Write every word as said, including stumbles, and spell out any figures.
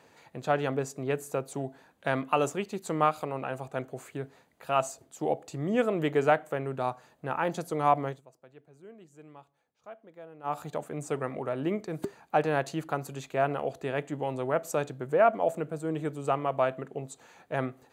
entscheide dich am besten jetzt dazu, alles richtig zu machen und einfach dein Profil krass zu optimieren. Wie gesagt, wenn du da eine Einschätzung haben möchtest, was bei dir persönlich Sinn macht, schreib mir gerne eine Nachricht auf Instagram oder LinkedIn. Alternativ kannst du dich gerne auch direkt über unsere Webseite bewerben auf eine persönliche Zusammenarbeit mit uns.